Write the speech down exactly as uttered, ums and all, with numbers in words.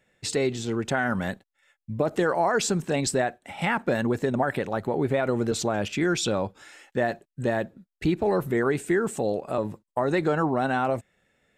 stages of retirement. But there are some things that happen within the market, like what we've had over this last year or so, that that people are very fearful of. Are they going to run out of